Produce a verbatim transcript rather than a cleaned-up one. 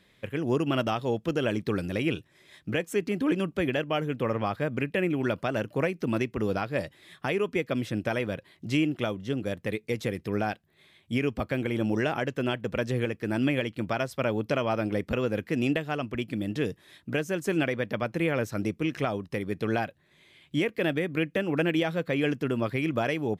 அவர்கள் ஒருமனதாக ஒப்புதல் அளித்துள்ள நிலையில் பிரெக்சிட்டின் தொழில்நுட்ப இடர்பாடுகள் தொடர்பாக பிரிட்டனில் உள்ள பலர் குறைத்து மதிப்பிடுவதாக ஐரோப்பிய கமிஷன் தலைவர் ஜீன் கிளவுட் ஜுங்கர் எச்சரித்துள்ளார். இரு பக்கங்களிலும் உள்ள அடுத்த நாட்டு பிரஜைகளுக்கு நன்மை அளிக்கும் பரஸ்பர உத்தரவாதங்களை பெறுவதற்கு நீண்டகாலம் பிடிக்கும் என்று பிரசல்ஸில் நடைபெற்ற பத்திரிகையாளர் சந்திப்பில் கிளவுட் தெரிவித்துள்ளார். ஏற்கனவே பிரிட்டன் உடனடியாக கையெழுத்திடும் வகையில் வரைவு